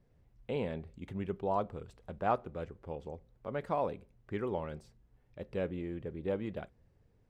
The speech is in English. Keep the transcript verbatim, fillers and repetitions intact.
And you can read a blog post about the budget proposal by my colleague, Peter Lawrence, at w w w dot